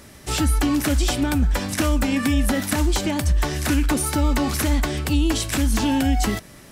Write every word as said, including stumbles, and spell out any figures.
Wszystkim, co dziś mam, w tobie widzę cały świat. Tylko z tobą chcę iść przez życie.